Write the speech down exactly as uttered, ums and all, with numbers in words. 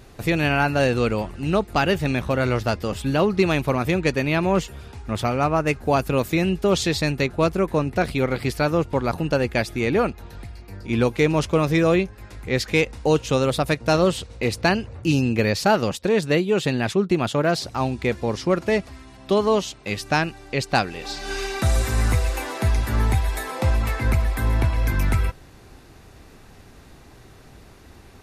En Aranda de Duero no parecen mejorar los datos. La última información que teníamos nos hablaba de cuatrocientos sesenta y cuatro contagios registrados por la Junta de Castilla y León. Y lo que hemos conocido hoy es que ocho de los afectados están ingresados, tres de ellos en las últimas horas, aunque por suerte todos están estables.